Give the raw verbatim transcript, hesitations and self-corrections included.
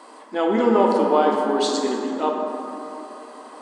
Now we don't know if the y force is going to be up